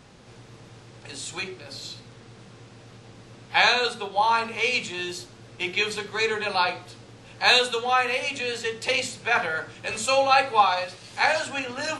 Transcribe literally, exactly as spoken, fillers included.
is sweetness. As the wine ages, it gives a greater delight. As the wine ages, it tastes better. And so likewise, as we live